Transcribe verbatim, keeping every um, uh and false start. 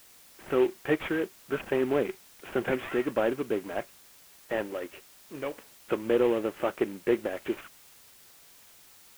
So picture it the same way. Sometimes you take a bite of a Big Mac, and like, nope, the middle of the fucking Big Mac just